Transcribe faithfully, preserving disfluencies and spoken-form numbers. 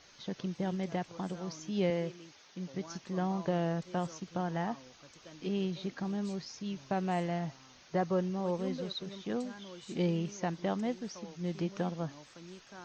ce qui me permet d'apprendre aussi euh, une petite langue euh, par-ci par-là. Et j'ai quand même aussi pas mal euh, d'abonnements aux réseaux sociaux et ça me permet aussi de me détendre.